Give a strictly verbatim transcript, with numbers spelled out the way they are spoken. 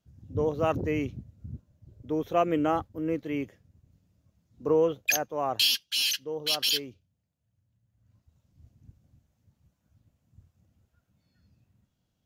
दो हज़ार तेई दूसरा महीना उन्नी तरीक बरोज़ एतवार दो हज़ार तेई।